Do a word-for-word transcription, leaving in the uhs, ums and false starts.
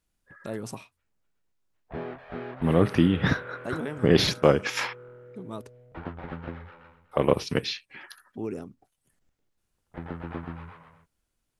ايوه صح. ما انا قلت ايه. ايوه يا عم. ماشي طيب. جمعت. خلاص ماشي. قول يا عم.